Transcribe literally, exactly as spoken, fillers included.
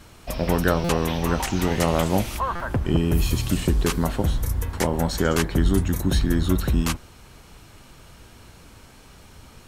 On regarde, on regarde toujours vers l'avant et c'est ce qui fait peut-être ma force. Pour avancer avec les autres, du coup si les autres ils...